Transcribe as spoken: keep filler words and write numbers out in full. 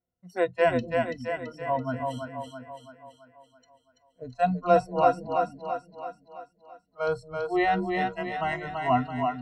You say ten, ten, ten is how much? Uh, ten plus one, plus, plus, plus, plus, plus, plus, plus, minus one, one.